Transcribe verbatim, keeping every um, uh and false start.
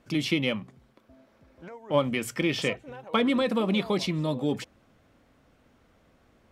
исключением. Он без крыши. Помимо этого, в них очень много общего.